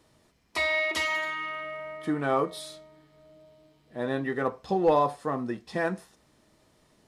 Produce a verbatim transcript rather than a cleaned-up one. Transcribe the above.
two notes, and then you're going to pull off from the tenth